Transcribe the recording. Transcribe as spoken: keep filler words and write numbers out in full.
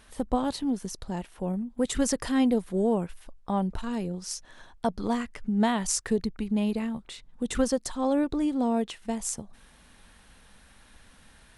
the bottom of this platform, which was a kind of wharf on piles, a black mass could be made out, which was a tolerably large vessel.